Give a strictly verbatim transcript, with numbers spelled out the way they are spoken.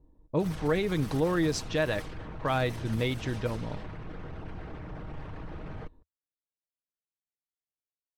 "Oh, brave and glorious Jeddak," cried the major domo.